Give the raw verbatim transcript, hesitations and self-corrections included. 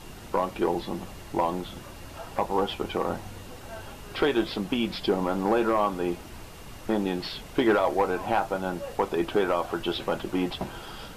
bronchioles and lungs, and upper respiratory. Traded some beads to him, and later on the Indians figured out what had happened and what they traded off for just a bunch of beads.